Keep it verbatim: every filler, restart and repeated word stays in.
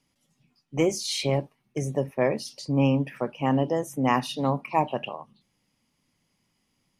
This ship is the first named for Canada's national capital.